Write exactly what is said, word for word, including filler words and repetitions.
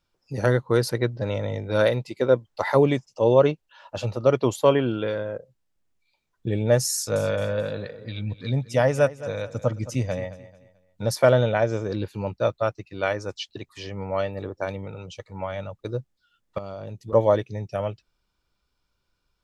دي حاجة كويسة جدًا، يعني ده أنتِ كده بتحاولي تطوّري عشان تقدري توصلي ل للناس آه، الم اللي أنتِ عايزة ت تتارجتيها يعني، الناس فعلًا اللي عايزة اللي في المنطقة بتاعتِك، اللي عايزة تشترك في gym معيّن، اللي بتعاني من مشاكل معيّنة وكده، فأنتِ برافو عليكِ إن أنتِ عملتِ